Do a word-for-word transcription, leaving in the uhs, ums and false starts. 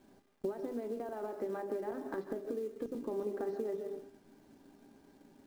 Goazen begirada bat ematera aztertu dituzun komunikazio